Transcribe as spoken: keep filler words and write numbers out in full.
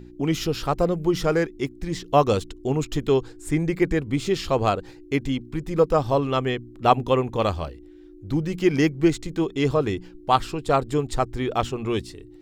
উনিশশো সাতানব্বই সালের একত্রিশ আগস্ট অনুষ্ঠিত সিন্ডিকেটের বিশেষ সভার এটি প্রীতিলতা হল নামে নামকরণ করা হয়। দু'দিকে লেক বেষ্টিত এ হলে পাঁচশো চার জন ছাত্রীর আসন রয়েছে